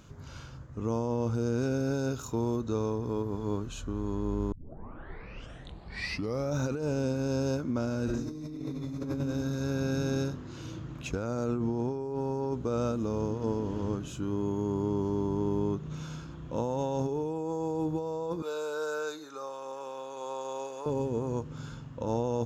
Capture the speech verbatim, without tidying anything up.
راه خدا شد. شهر مدینه کرب و بلا شد. آه و ویلا آه